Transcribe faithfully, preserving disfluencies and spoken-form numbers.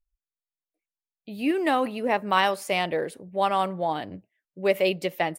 You know you have Miles Sanders one-on-one with a defensive